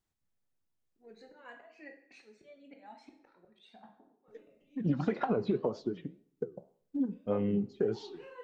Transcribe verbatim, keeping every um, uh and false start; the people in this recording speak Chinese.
我知道啊，但是首先你得要先跑过去啊。我那个第一你不是看了剧透视频？对吧？嗯，确实。